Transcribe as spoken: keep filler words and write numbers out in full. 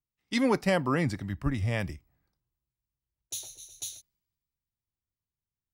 Even with tambourines, it can be pretty handy.